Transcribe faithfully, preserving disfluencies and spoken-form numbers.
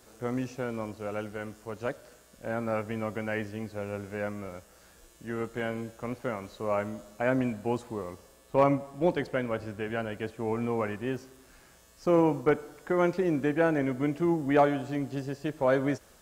permission on the L L V M project, and I've been organizing the L L V M uh, European conference, so I'm, I am in both worlds. So I won't explain what is Debian, I guess you all know what it is. So, but currently in Debian and Ubuntu, we are using G C C for everything.